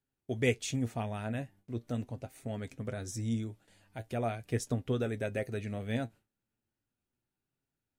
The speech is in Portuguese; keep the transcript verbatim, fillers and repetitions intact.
o Betinho falar, né? Lutando contra a fome aqui no Brasil, aquela questão toda ali da década de noventa.